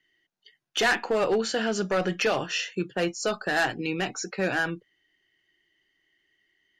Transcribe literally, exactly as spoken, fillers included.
Jacqua also has a brother Josh, who played soccer at New Mexico and